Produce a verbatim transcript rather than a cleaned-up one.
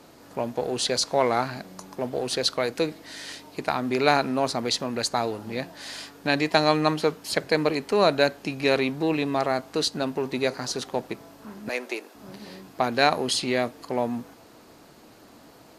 kelompok usia sekolah. Kelompok usia sekolah itu kita ambillah nol sampai sembilan belas tahun ya. Nah, di tanggal enam September itu ada tiga ribu lima ratus enam puluh tiga kasus COVID sembilan belas pada usia kelompok